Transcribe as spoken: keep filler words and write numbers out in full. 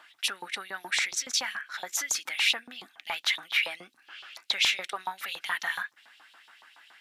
主就用十字架和自己的生命来成全，这是多么伟大的